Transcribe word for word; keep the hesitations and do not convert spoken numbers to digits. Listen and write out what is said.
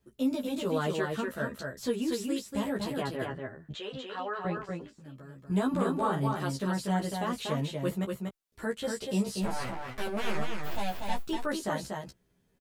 Individualize, Individualize your comfort, your comfort so you so sleep, you sleep better, better together. together. J D Power ranks number, number, number one in customer, customer satisfaction, satisfaction with, with purchased in-store. And now, fifty percent